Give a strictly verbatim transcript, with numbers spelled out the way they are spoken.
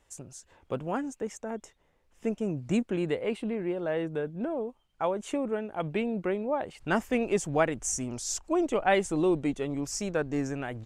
But once they start thinking deeply, they actually realize that no, our children are being brainwashed. Nothing is what it seems. Squint your eyes a little bit and you'll see that there's an